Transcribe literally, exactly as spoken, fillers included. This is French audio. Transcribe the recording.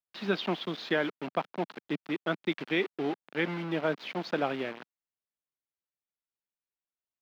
cotisations sociales ont par contre été intégrées aux rémunérations salariales.